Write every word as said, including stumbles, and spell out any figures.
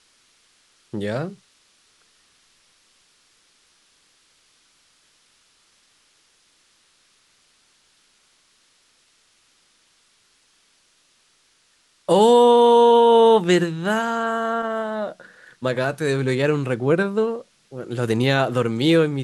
¿Ya? ¡Oh! ¿Verdad? Me acabaste de bloquear un recuerdo. Bueno, lo tenía dormido en mi